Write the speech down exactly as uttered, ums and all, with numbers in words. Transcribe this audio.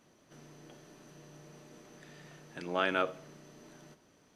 and line up